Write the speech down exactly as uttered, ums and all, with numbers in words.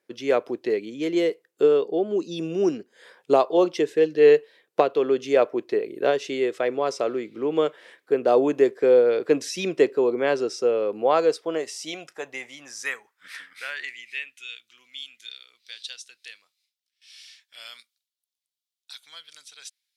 patologia puterii. El e uh, omul imun la orice fel de patologia puterii. Da? Și e faimoasa lui glumă când aude că, când simte că urmează să moară, spune simt că devin zeu. Da? Evident, glumind pe această temă. Acum, bineînțeles,